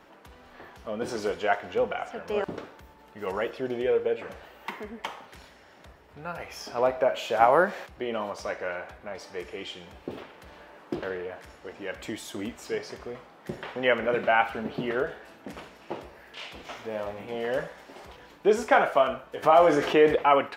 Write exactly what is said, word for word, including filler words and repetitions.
Oh, and this is a Jack and Jill bathroom. You go right through to the other bedroom. Nice. I like that shower. Being almost like a nice vacation area with you have two suites basically. Then you have another bathroom here. Down here. This is kind of fun. If I was a kid, I would